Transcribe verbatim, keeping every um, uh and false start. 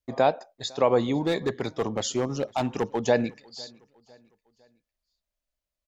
hàbitat es troba lliure de pertorbacions antropogèniques.